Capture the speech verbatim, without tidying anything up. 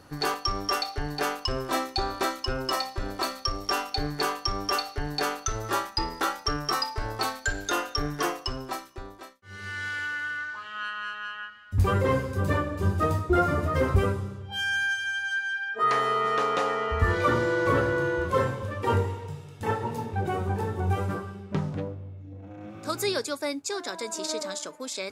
投资有纠纷就找正奇市场守护神。